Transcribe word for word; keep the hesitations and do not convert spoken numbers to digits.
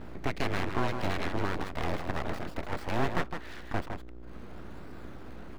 tekemään oikeaa ja huonosta ystävällisesti asioita, koska